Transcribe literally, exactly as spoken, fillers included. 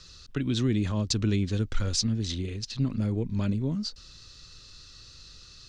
but it was really hard to believe that a person of his years did not know what money was.